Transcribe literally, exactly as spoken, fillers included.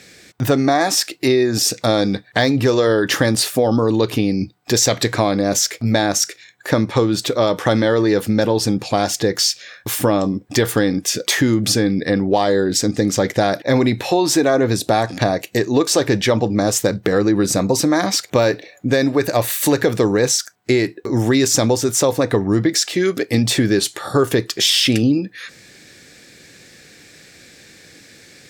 The mask is an angular, transformer-looking, Decepticon-esque mask composed uh, primarily of metals and plastics from different tubes and, and wires and things like that. And when he pulls it out of his backpack, it looks like a jumbled mess that barely resembles a mask. But then with a flick of the wrist, it reassembles itself like a Rubik's Cube into this perfect sheen.